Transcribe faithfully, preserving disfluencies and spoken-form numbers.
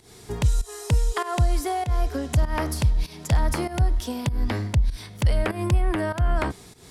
I wish that I could touch, touch you again, feeling in love.